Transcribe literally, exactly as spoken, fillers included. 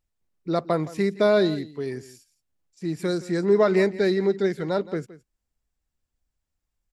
la pancita y pues si, si es muy valiente y muy tradicional, pues